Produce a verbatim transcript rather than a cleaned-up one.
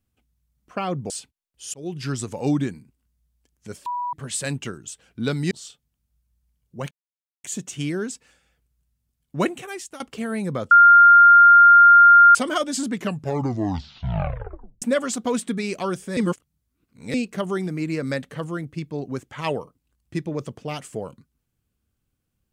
Proud Boys, Soldiers of Odin, The Three Percenters, Lemures, Wexiteers. When can I stop caring about Somehow this has become part of our It's never supposed to be our thing. Covering the media meant covering people with power, people with a platform.